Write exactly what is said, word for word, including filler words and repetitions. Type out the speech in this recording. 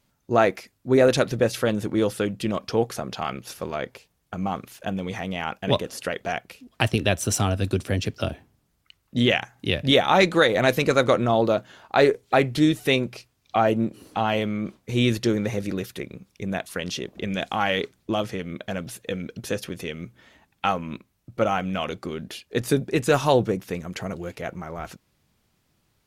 like, we are the types of best friends that we also do not talk sometimes for like a month and then we hang out and well, it gets straight back. I think that's the sign of a good friendship though. Yeah. Yeah. Yeah, I agree. And I think as I've gotten older, I, I do think I, I am, he is doing the heavy lifting in that friendship, in that I love him and am, am obsessed with him. Um, but I'm not a good, it's a, it's a whole big thing I'm trying to work out in my life.